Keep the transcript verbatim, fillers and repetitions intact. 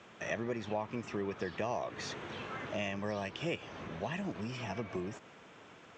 everybody's walking through with their dogs. And we're like, hey, why don't we have a booth